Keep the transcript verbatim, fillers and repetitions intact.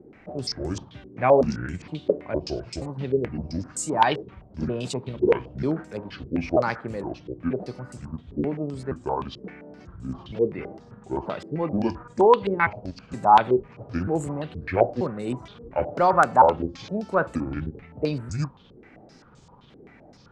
os reverenciais do cliente aqui no Brasil, para a gente funcionar aqui melhor, para você conseguir todos os detalhes desse modelo. Então, esse modelo todo inacreditável, movimento japonês, a prova d'água cinco A T M, tem